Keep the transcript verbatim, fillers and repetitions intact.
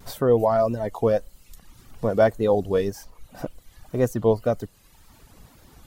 for a while, and then I quit. Went back to the old ways. I guess they both got their